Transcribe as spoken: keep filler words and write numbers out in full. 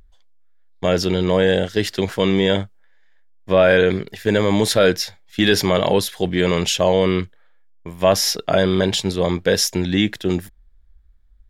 mal so eine neue Richtung von mir, weil ich finde, man muss halt vieles mal ausprobieren und schauen, was einem Menschen so am besten liegt und